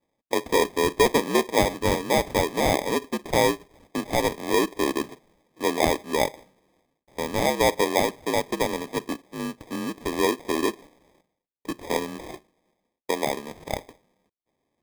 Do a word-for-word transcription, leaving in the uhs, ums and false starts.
Okay, so it doesn't look like I'm going left right now, and it's because we haven't rotated the light yet. So now I've got the light selected, I'm going to hit the E key to rotate it to change the lighting effect.